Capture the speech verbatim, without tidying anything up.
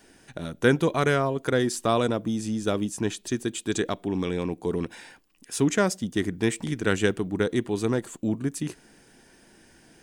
Tento areál kraj stále nabízí za víc než třicet čtyři a půl milionu korun. Součástí těch dnešních dražeb bude i pozemek v Údlicích.